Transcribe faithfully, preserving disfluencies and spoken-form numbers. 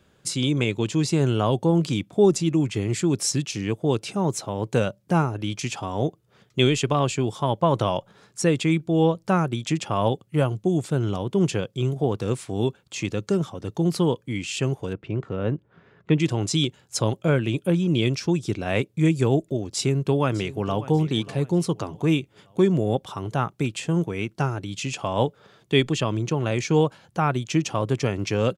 其美国出现劳工以破纪录人数辞职或跳槽的大离职潮。纽约时报十五号报道，在这一波大离职潮，让部分劳动者因祸得福，取得更好的工作与生活的平衡。根据统计，从二零二一年初以来，约有五千多万美国劳工离开工作岗位，规模庞大，被称为大离职潮。对不少民众来说，大离职潮的转折